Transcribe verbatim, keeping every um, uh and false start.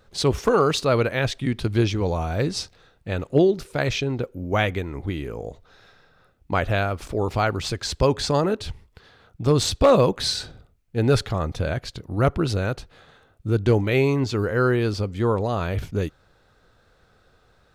So first, I would ask you to visualize an old-fashioned wagon wheel. Might have four or five or six spokes on it. Those spokes, in this context, represent the domains or areas of your life that